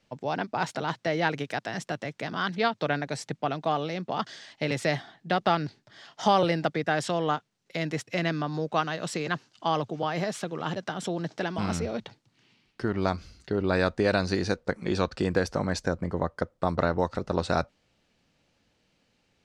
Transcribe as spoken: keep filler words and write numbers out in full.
vuoden päästä lähteä jälkikäteen sitä tekemään ja todennäköisesti paljon kalliimpaa. Eli se datan hallinta pitäisi olla entistä enemmän mukana jo siinä alkuvaiheessa, kun lähdetään suunnittelemaan mm. asioita. Kyllä, kyllä. Ja tiedän siis, että isot kiinteistöomistajat, niin kuin vaikka Tampereen vuokratalosäätiö,